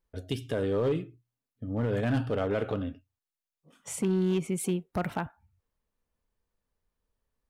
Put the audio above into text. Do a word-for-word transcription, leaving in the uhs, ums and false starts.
artista de hoy, me muero de ganas por hablar con él. Sí, sí, sí, porfa.